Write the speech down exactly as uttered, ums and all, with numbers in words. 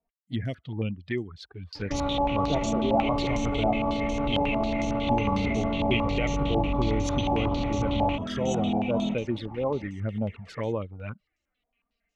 you have to learn to deal with, because that's like that's what I'm talking about. Being adaptable to the situations you have no control over. That that is a reality. You have no control over that.